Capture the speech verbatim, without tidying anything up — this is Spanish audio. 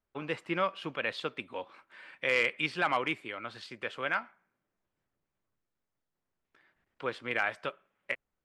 un destino súper exótico. Eh, Isla Mauricio, no sé si te suena. Pues mira, esto,